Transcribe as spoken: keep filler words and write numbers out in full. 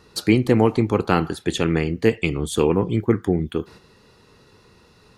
La spinta è molto importante specialmente, e non solo, in quel punto.